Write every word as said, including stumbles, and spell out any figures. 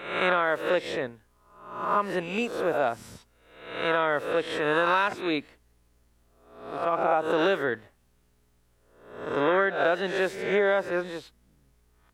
in our affliction, comes and meets with us in our affliction. And then last week, we talked about delivered. The Lord doesn't just hear us, He doesn't just